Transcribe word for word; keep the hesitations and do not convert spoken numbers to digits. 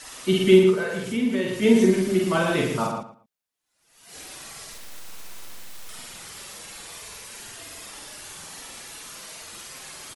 Ich bin, ich bin, wer ich bin, Sie müssen mich mal erlebt haben.